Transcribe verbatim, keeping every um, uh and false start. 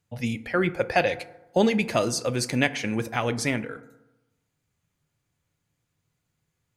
the peripatetic only because of his connection with Alexander.